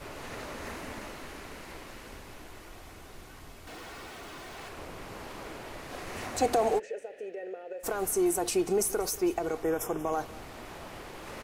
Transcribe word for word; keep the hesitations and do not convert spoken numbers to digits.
Přitom už za týden má ve Francii začít mistrovství Evropy ve fotbale.